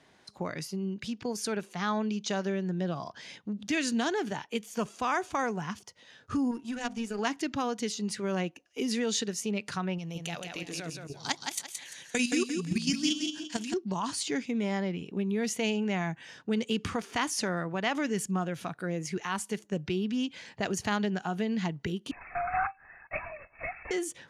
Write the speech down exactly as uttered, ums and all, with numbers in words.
course, and people sort of found each other in the middle. There's none of that. It's the far, far left who you have these elected politicians who are like, Israel should have seen it coming and they and get, what, get what they deserve. deserve. What? Are you, are you really, have you lost your humanity when you're saying there, when a professor or whatever this motherfucker is who asked if the baby that was found in the oven had bacon? Is